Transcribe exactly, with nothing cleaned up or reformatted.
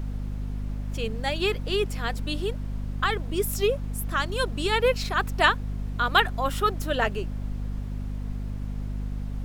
চেন্নাইয়ের এই ঝাঁঝবিহীন আর বিশ্রী স্থানীয় বিয়ারের স্বাদটা আমার অসহ্য লাগে।